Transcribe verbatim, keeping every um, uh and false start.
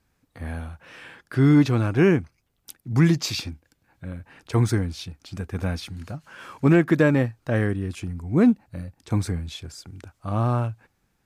야, 그 전화를 물리치신 정소연 씨 진짜 대단하십니다. 오늘 그단의 다이어리의 주인공은 정소연 씨였습니다. 아,